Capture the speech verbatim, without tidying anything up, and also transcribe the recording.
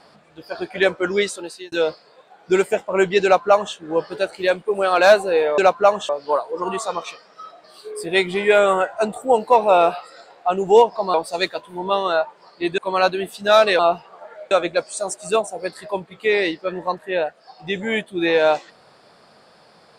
de faire reculer un peu Louis. On essayait de, de le faire par le biais de la planche, où peut-être il est un peu moins à l'aise. Et de la planche, voilà, aujourd'hui ça marchait. C'est vrai que j'ai eu un, un trou encore euh, à nouveau, comme on savait qu'à tout moment, euh, les deux comme à la demi-finale, et euh, avec la puissance qu'ils ont, ça peut être très compliqué. Ils peuvent nous rentrer euh, des buts ou des... Euh,